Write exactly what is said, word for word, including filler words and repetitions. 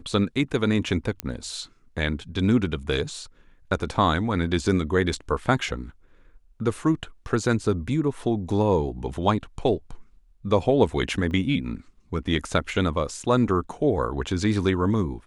perhaps an eighth of an inch in thickness, and denuded of this, at the time when it is in the greatest perfection, the fruit presents a beautiful globe of white pulp, the whole of which may be eaten, with the exception of a slender core which is easily removed.